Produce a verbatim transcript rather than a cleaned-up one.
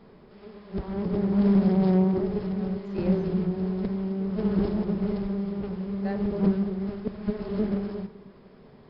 سياسي